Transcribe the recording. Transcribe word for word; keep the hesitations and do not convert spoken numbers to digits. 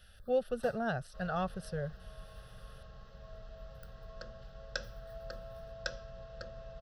Wolf was at last an officer.